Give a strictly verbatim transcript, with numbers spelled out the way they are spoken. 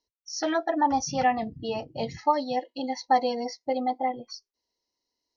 Sólo permanecieron en pie el foyer y las paredes perimetrales.